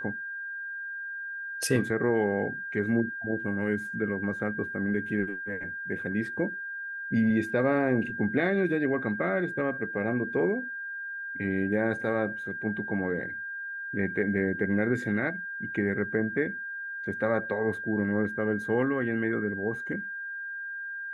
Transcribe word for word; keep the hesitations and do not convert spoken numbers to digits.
Sí. Un cerro que es muy famoso, ¿no? Es de los más altos también de aquí de, de Jalisco. Y estaba en su cumpleaños, ya llegó a acampar, estaba preparando todo, eh, ya estaba pues, a punto como de, de, te- de terminar de cenar y que de repente pues, estaba todo oscuro, ¿no? Estaba él solo ahí en medio del bosque